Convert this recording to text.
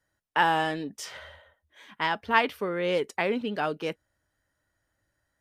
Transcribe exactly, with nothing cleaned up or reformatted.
and I applied for it. I didn't think I'll get